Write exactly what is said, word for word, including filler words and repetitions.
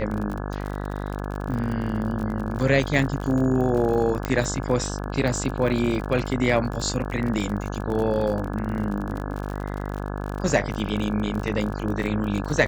mm, vorrei che anche tu tirassi, fos- tirassi fuori qualche idea un po' sorprendente, tipo mm, cos'è che ti viene in mente da includere in un libro? Cos'è